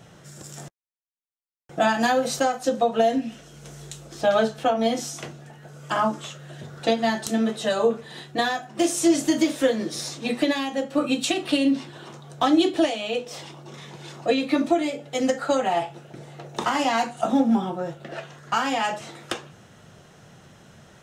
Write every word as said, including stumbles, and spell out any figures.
Right, now it starts bubbling, so as promised, ouch, take that to number two. Now this is the difference. You can either put your chicken on your plate or you can put it in the curry. I add, oh my word, I add